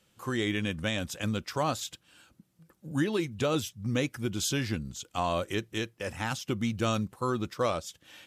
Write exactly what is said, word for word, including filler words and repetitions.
create in advance, and the trust really does make the decisions. Uh, it, it, it has to be done per the trust.